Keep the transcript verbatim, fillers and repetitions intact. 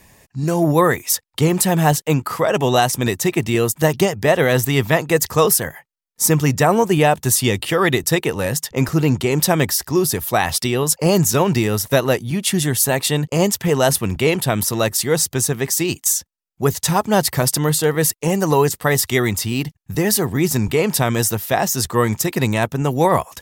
No worries. Game Time has incredible last-minute ticket deals that get better as the event gets closer. Simply download the app to see a curated ticket list, including Game Time exclusive flash deals and zone deals that let you choose your section and pay less when Game Time selects your specific seats. With top-notch customer service and the lowest price guaranteed, there's a reason Game Time is the fastest-growing ticketing app in the world.